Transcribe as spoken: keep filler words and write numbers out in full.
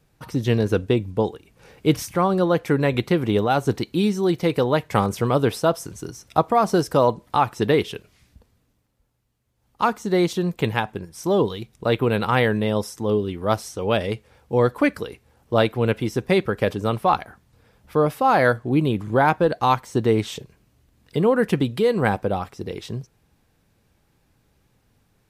Oxygen is a big bully. Its strong electronegativity allows it to easily take electrons from other substances, a process called oxidation. Oxidation can happen slowly, like when an iron nail slowly rusts away, or quickly, like when a piece of paper catches on fire. For a fire, we need rapid oxidation. In order to begin rapid oxidation,